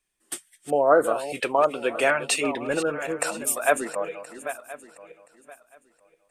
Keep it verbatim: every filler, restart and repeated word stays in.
Moreover, he demanded a guaranteed minimum income for everybody.